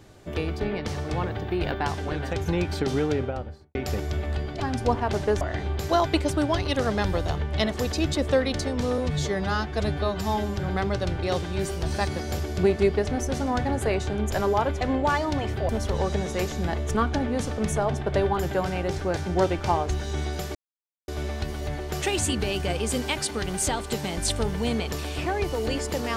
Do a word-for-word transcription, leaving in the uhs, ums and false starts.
engaging, and, and we want it to be about women. The techniques are really about escaping. Sometimes we'll have a business. Well, because we want you to remember them. And if we teach you thirty-two moves, you're not going to go home and remember them and be able to use them effectively. We do businesses and organizations, and a lot of times, and why only for business or organization that's not going to use it themselves, but they want to donate it to a worthy cause. Tracy Vega is an expert in self-defense for women. Carry the least amount